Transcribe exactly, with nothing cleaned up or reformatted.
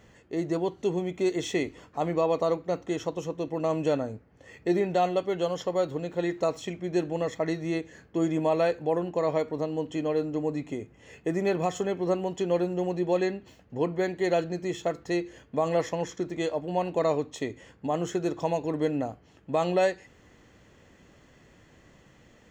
এই দেবত্ব ভূমিকে এসে আমি বাবা তারকনাথকে শত শত প্রণাম জানাই। এদিন ডানলপের জনসভায় ধনেখালির তাঁতশিল্পীদের বোনা শাড়ি দিয়ে তৈরি মালায় বরণ করা হয় প্রধানমন্ত্রী নরেন্দ্র মোদীকে। এদিনের ভাষণে প্রধানমন্ত্রী নরেন্দ্র মোদী বলেন, ভোট ব্যাংকে রাজনীতির স্বার্থে বাংলার সংস্কৃতিকে অপমান করা হচ্ছে, মানুষদের ক্ষমা করবেন না। বাংলায়